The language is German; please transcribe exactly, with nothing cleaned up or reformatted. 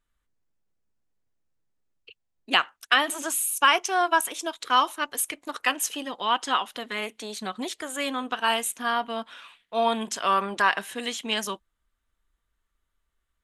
Ja, also das Zweite, was ich noch drauf habe, es gibt noch ganz viele Orte auf der Welt, die ich noch nicht gesehen und bereist habe. Und, ähm, da erfülle ich mir so